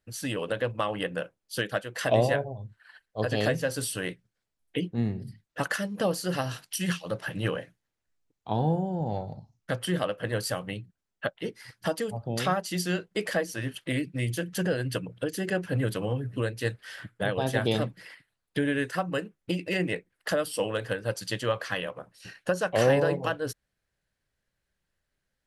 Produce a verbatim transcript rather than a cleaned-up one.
是有那个猫眼的，所以他就看一下，哦他就看一，OK，下是谁。诶，嗯，他看到是他最好的朋友，诶，哦他最好的朋友小明。他诶，他就，OK，他其实一开始就诶，你这这个人怎么，呃，这个朋友怎么会忽然间来我家？他，在这边，对对对，他门一一脸看到熟人，可能他直接就要开了嘛。但是他开到一半哦的